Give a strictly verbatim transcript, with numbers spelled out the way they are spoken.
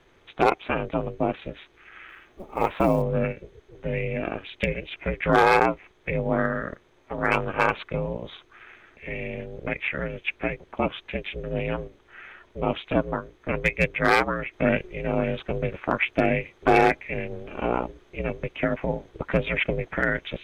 stop signs on the buses. Also, the, the uh, students who drive, be aware around the high schools and make sure that you pay close attention to them. Most of them are going to be good drivers, but, you know, it's going to be the first day back, and, um, you know, be careful because there's going to be parents that's